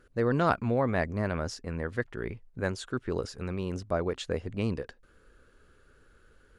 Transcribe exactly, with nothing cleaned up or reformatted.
They were not more magnanimous in their victory than scrupulous in the means by which they had gained it.